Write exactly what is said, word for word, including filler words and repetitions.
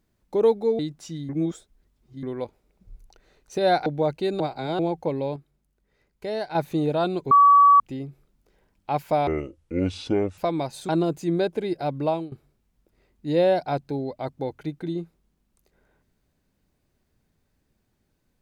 korogo iti mus hilolo sea obuake no aan kolo ke afiran ti afa famasu anantimetri ablang ye atu akpo krikri